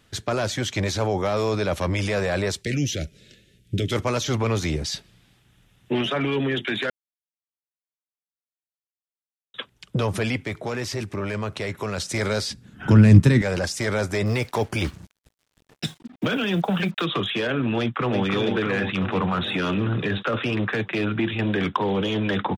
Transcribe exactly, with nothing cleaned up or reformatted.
Palacios, quien es abogado de la familia de alias Pelusa. Doctor Palacios, buenos días. Un saludo muy especial. Don Felipe, ¿cuál es el problema que hay con las tierras, con la entrega de las tierras de Necoclí? Bueno, hay un conflicto social muy promovido desde la desinformación. Esta finca que es Virgen del Cobre en Necoclí